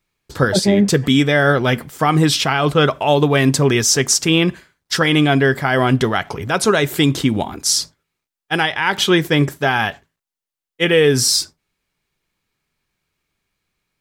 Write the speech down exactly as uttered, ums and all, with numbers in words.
Percy okay. to be there, like from his childhood all the way until he is sixteen, training under Chiron directly. That's what I think he wants. And I actually think that it is